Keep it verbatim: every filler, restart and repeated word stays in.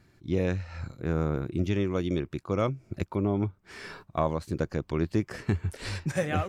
je inženýr Vladimír Pikora, ekonom a vlastně také politik. Ne, já